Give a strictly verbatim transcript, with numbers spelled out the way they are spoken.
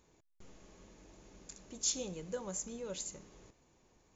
печенье дома смеешься